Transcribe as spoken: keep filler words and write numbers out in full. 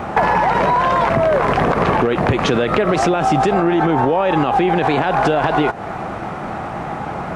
Great picture there. Gebre Selassie didn't really move wide enough, even if he had uh, had the